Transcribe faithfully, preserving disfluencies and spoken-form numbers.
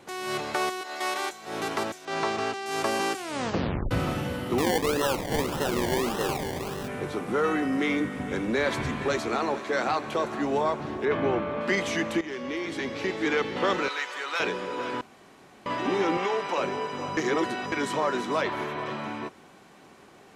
It's a very mean and nasty place, and I don't care how tough you are, it will beat you to your knees and keep you there permanently if you let it. You're nobody. You know, it is hard as life.